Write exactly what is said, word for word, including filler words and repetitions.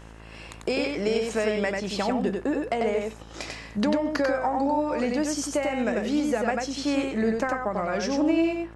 et les feuilles matifiantes de E L F. Donc euh, en gros, les deux systèmes visent à matifier le teint pendant la journée,